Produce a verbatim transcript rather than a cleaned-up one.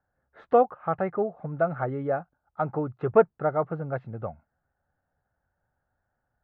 Stock हाथाइखौ हमदां हायैया आंखौ जोबोद रागा फोजोंगासिनो दं।